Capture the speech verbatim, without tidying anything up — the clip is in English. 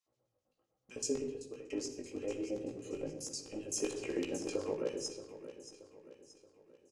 City display gives the community's influence in its history in several ways.